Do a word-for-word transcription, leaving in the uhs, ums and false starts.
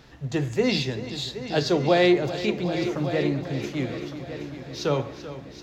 divisions as a way of keeping you from getting confused. So